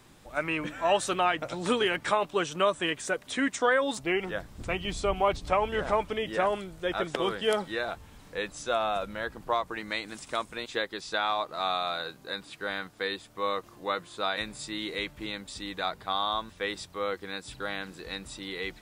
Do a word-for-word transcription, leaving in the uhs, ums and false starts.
I mean, Austin and I literally accomplished nothing except two trails. Dude, yeah. Thank you so much. Tell them your yeah. company. Yeah. Tell them they can Absolutely. book you. Yeah. It's uh, American Property Maintenance Company. Check us out, uh, Instagram, Facebook, website, N C A P M C dot com. Facebook and Instagram's N C A P